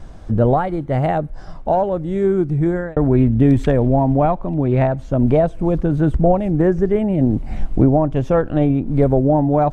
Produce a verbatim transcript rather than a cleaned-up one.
Delighted to have all of you here. We do say a warm welcome. We have some guests with us this morning visiting, and we want to certainly give a warm welcome